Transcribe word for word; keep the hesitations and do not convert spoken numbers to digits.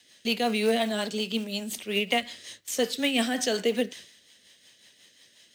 अनारकली का व्यू है, अनारकली की मेन स्ट्रीट है। सच में यहाँ चलते फिर